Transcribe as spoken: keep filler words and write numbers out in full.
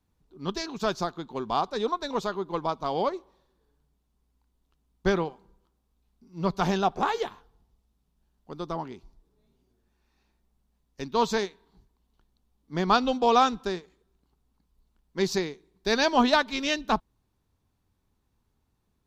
No tiene que usar saco y corbata. Yo no tengo saco y corbata hoy. Pero no estás en la playa. ¿Cuántos estamos aquí? Entonces, me manda un volante. Me dice, tenemos ya quinientas.